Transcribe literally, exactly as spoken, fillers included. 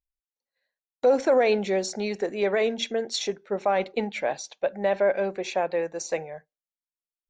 Both arrangers knew that the arrangements should provide interest but never overshadow the singer.